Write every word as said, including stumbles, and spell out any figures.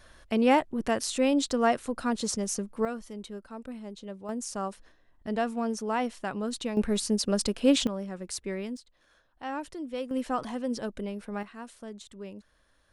And yet, with that strange, delightful consciousness of growth into a comprehension of oneself and of one's life that most young persons must occasionally have experienced, I often vaguely felt heavens opening for my half-fledged wing.